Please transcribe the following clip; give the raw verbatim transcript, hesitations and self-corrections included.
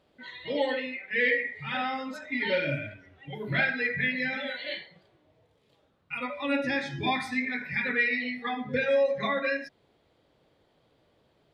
forty-eight pounds even for Bradley Pena out of Unattached Boxing Academy from Bell Gardens.